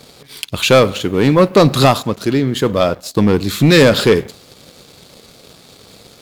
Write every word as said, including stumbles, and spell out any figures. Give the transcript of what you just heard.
עכשיו, כשבאים עוד פעם טרח, מתחילים עם שבת, זאת אומרת, לפני החטא.